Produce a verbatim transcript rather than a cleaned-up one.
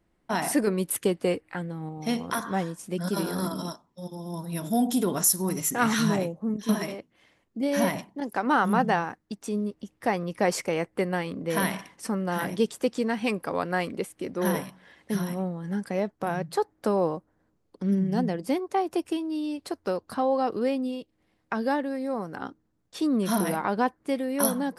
はい。すぐ見つけて、あえ、のー毎あ、日できるように。ああ、あおーいや、本気度がすごいですね。あ、もうはい。はい。本気で。で、はい。なんかまあうん。まだいち、にいっかい、にかいしかやってないんで、はい。そんなはい。劇的な変化はないんですけど、はい。でもはい。もうなんかやっうん。ぱちょっと、ううん、ん、なんだろう、うん。全体的にちょっと顔が上に上がるような、筋肉はい。が上がってるような